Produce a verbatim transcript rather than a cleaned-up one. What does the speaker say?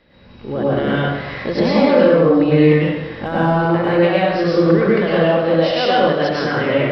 whatnot. It's just a little weird. Um, and I have this little root cut out for that shuttle that's not there.